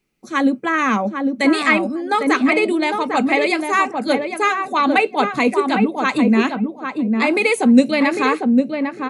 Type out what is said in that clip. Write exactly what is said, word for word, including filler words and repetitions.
ค่ะหรือเปล่าแต่นี่ไอ้นอกจากไม่ได้ดูแลความปลอดภัยแล้วยังสร้างเกิดสร้างความไม่ปลอดภัยขึ้นกับลูกค้าอีกนะไอ้ไม่ได้สำนึกเลยนะคะสำนึกเลยนะคะ